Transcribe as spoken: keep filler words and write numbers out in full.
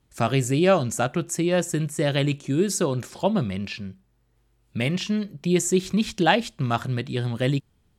Pharisäer und Sadduzäer sind sehr religiöse und fromme Menschen. Menschen, die es sich nicht leicht machen mit ihrem religiösen